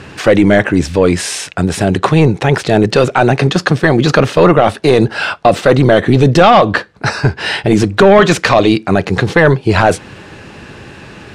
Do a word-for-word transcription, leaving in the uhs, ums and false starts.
Freddie Mercury's voice and the sound of Queen. Thanks, Jen, it does. And I can just confirm, we just got a photograph in of Freddie Mercury, the dog. And he's a gorgeous collie, and I can confirm he has